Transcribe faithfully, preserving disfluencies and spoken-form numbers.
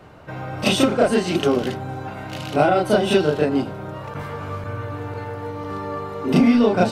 기술가서 지도를 나라 산쇼다더니 니위로 가